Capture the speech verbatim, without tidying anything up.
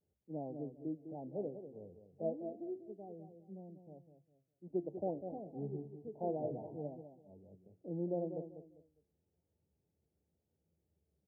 you know, just big time hitter. Right. But uh, he's the guy who's known for. He did the point. Mm-hmm. Call out. Yeah. And we know him.